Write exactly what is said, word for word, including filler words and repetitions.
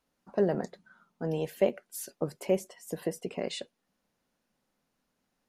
upper limit on the effects of test sophistication.